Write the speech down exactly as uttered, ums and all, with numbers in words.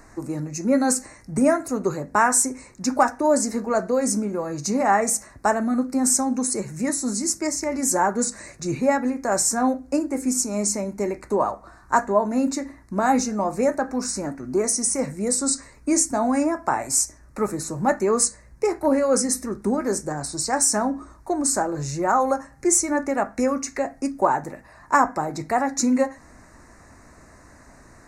O governo de Minas, dentro do repasse de quatorze vírgula dois milhões de reais para a manutenção dos serviços especializados de reabilitação em deficiência intelectual. Atualmente, mais de noventa por cento desses serviços estão em APAES. Professor Matheus percorreu as estruturas da associação, como salas de aula, piscina terapêutica e quadra. A APAE de Caratinga